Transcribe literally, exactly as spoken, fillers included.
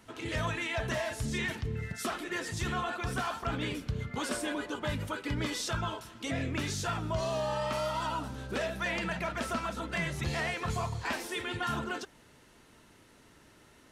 Que eu iria desistir, só que destino é uma coisa pra mim, pois eu sei muito bem que foi quem me chamou, quem me chamou. Levei na cabeça, mas não desci, ei, meu foco é se minar o grande